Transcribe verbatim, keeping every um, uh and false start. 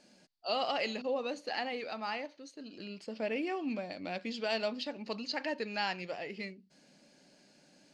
اه اه اللي هو بس انا يبقى معايا فلوس ال- السفرية، وما ما فيش بقى، لو مش ه- ما فاضلش حاجة هتمنعني بقى يعني.